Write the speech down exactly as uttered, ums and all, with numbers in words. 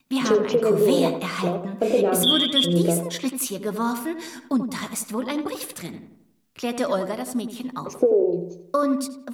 Wir haben ein Kuvert erhalten. Es wurde durch diesen Schlitz hier geworfen und da ist wohl ein Brief drin. Klärte Olga das Mädchen auf. Und